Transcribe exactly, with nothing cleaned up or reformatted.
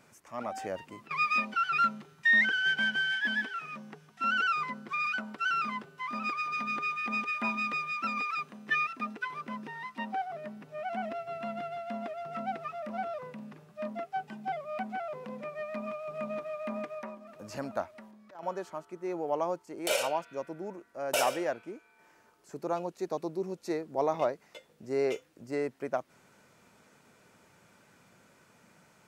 স্থান আছে আর কি। ঝেমটা আমাদের সংস্কৃতি বলা হচ্ছে এর আওয়াজ যত দূর যাবে আর কি, সুতরাং হচ্ছে তত দূর হচ্ছে বলা হয় যে যে প্রেতাত্মা